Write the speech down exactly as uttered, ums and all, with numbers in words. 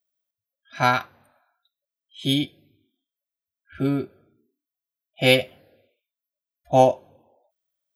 は、ひ、ふ、へ、ほ。